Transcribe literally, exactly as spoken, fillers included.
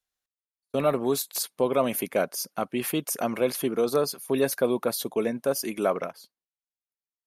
Són arbusts poc ramificats, epífits amb rels fibroses, fulles caduques suculentes i glabres.